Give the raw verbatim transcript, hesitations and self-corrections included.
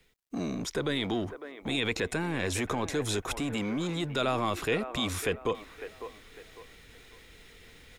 Hmm, c'était bien beau. Mais avec le temps, à ce compte-là vous a coûté des milliers de dollars en frais, puis vous faites pas.